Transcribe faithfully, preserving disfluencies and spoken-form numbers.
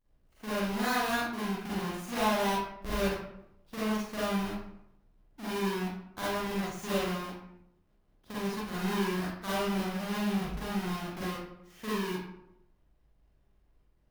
tornava influenciada por Kingston y aún una serie que en su camino aún no hay un punto